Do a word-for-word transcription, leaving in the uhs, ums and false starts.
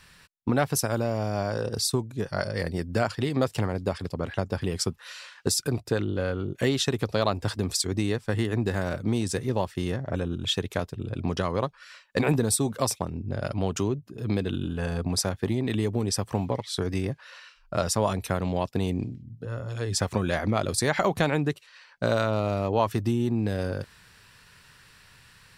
منافسة على السوق يعني الداخلي، ما أتكلم عن الداخلي طبعا، الرحلات الداخلية أقصد. أنت أي شركة طيران تخدم في السعودية فهي عندها ميزة إضافية على الشركات المجاورة، إن عندنا سوق أصلا موجود من المسافرين اللي يبون يسافرون برا السعودية، سواء كانوا مواطنين يسافرون لأعمال أو سياحة، أو كان عندك وافدين